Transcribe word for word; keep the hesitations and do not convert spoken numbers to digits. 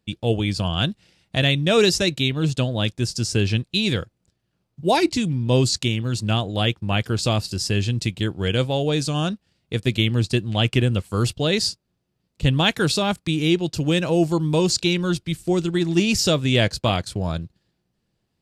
the always on, and I noticed that gamers don't like this decision either. Why do most gamers not like Microsoft's decision to get rid of always on if the gamers didn't like it in the first place? Can Microsoft be able to win over most gamers before the release of the Xbox One?